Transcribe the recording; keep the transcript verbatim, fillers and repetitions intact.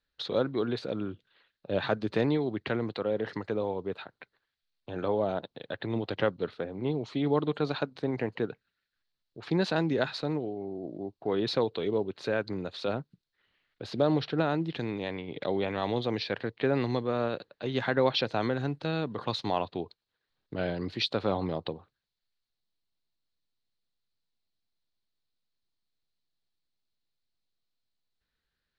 سؤال بيقول لي اسأل آه، حد تاني وبيتكلم بطريقة رخمة كده وهو بيضحك، يعني اللي هو أكنه متكبر فاهمني. وفي برضه كذا حد تاني كان كده. وفي ناس عندي أحسن و... وكويسة وطيبة وبتساعد من نفسها. بس بقى المشكلة عندي كان يعني أو يعني مع معظم الشركات كده إن هما بقى أي حاجة وحشة تعملها أنت بخصم على طول. ما يعني مفيش تفاهم يعتبر.